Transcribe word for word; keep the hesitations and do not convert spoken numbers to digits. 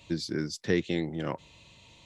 is is taking, you know,